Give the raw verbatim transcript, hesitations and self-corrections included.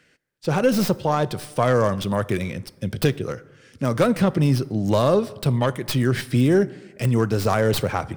So how does this apply to firearms marketing in, in particular? Now, gun companies love to market to your fear and your desires for happiness.